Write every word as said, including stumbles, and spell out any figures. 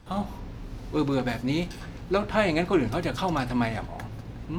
เอ้าเบื่อเบื่อแบบนี้แล้วถ้าอย่างนั้นคนอื่นเขาจะเข้ามาทำไมอะหมอ